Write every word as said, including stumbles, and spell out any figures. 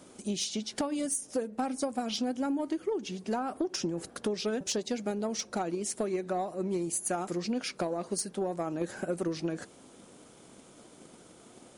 iścić. To jest bardzo ważne dla młodych ludzi, dla uczniów, którzy przecież będą szukali swojego miejsca w różnych szkołach usytuowanych w różnych